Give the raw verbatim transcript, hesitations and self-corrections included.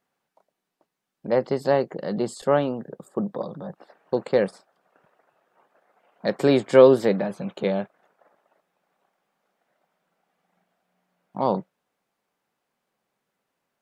That is like uh, destroying football, but who cares? At least Rose doesn't care. Oh,